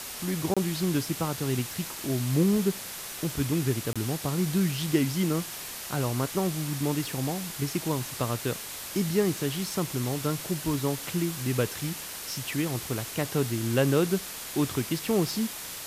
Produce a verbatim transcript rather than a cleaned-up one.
plus grande usine de séparateurs électriques au monde. On peut donc véritablement parler de giga-usine. Hein. Alors maintenant, vous vous demandez sûrement, mais c'est quoi un séparateur? Eh bien, il s'agit simplement d'un composant clé des batteries situé entre la cathode et l'anode. Autre question aussi,